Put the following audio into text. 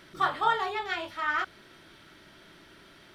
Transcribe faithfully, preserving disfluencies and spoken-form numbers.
ขอโทษแล้วยังไงคะ